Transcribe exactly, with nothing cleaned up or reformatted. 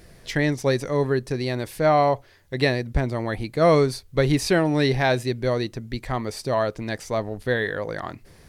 translates over to the N F L, again, it depends on where he goes, but he certainly has the ability to become a star at the next level very early on.